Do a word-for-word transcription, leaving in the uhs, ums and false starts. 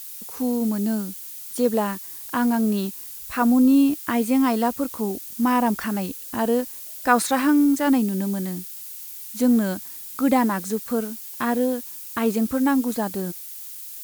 दुखु मोनो जेब्ला आं आंनि फामुनि आइजें आइलाफोरखौ माराम खानाय आरो गावस्राहां जानाय नुनो मोनो। जोंनो गोदान आगजुफोर आरो आइजेंफोर नांगौ जादों।